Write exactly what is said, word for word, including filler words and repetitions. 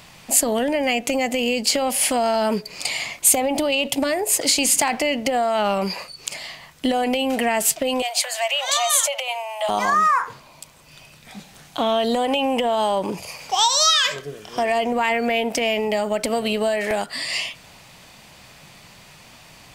years old, and I think at the age of uh, seven to eight months, she started uh, learning grasping, and she was very interested in uh, uh, learning uh, her environment and uh, whatever we were uh,